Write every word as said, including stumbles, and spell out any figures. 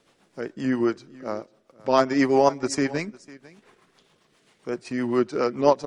that you would uh, bind the evil one this evening, that you would uh, not